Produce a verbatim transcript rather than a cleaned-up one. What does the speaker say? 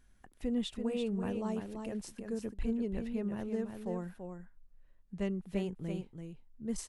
finished weighing my life against the good opinion of him I live for. Then faintly, Miss